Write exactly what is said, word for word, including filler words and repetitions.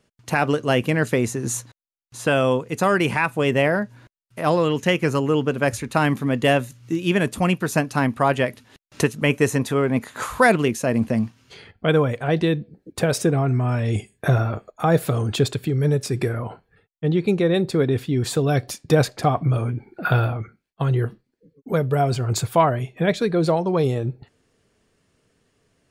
tablet-like interfaces. So it's already halfway there. All it'll take is a little bit of extra time from a dev, even a twenty percent time project, to make this into an incredibly exciting thing. By the way, I did test it on my uh, iPhone just a few minutes ago, and you can get into it if you select desktop mode uh, on your web browser on Safari. It actually goes all the way in.